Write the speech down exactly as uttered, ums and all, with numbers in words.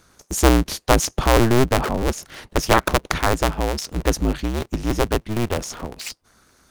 sind das Paul-Löbe-Haus, das Jakob-Kaiser-Haus und das Marie-Elisabeth-Lüders-Haus.